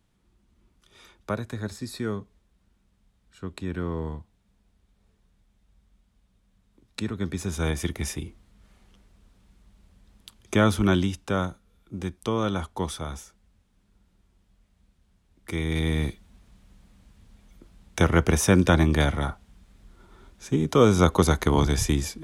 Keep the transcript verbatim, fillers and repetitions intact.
Para este ejercicio yo quiero, quiero que empieces a decir que sí. Que hagas una lista de todas las cosas que te representan en guerra. ¿Sí? Todas esas cosas que vos decís,